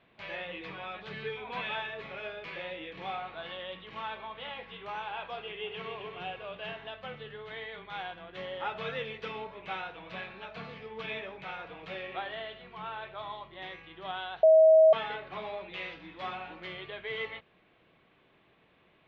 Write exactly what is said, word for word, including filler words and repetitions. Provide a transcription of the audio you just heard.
Payez-moi, monsieur mon maître, payez-moi. Allez, dis-moi combien tu dois. Abonner les rideaux, ma dondaine, la porte de jouer au madondé. Abonner les rideaux pour ma dondaine, la porte de jouer au madondé. Allez, dis-moi combien tu dois. Combien tu dois. Vous me devez